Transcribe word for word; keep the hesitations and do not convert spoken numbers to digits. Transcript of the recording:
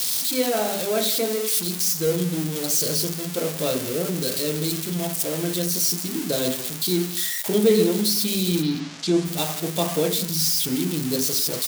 Que a, eu acho que a Netflix dando acesso com propaganda é meio que uma forma de acessibilidade, porque convenhamos que, que o, a, o pacote de streaming dessas